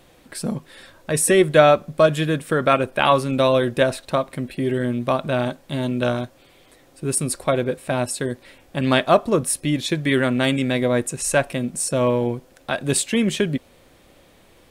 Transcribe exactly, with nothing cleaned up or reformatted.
So I saved up, budgeted for about a thousand dollar desktop computer and bought that, and uh, so this one's quite a bit faster, and my upload speed should be around ninety megabytes a second, so uh, the stream should be